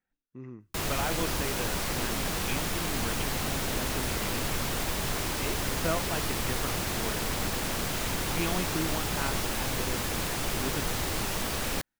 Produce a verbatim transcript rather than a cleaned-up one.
Mm-hmm. But I will say this, when Anthony Richardson stepped in the game, it felt like a different sport. He only threw one pass and ended it. It was a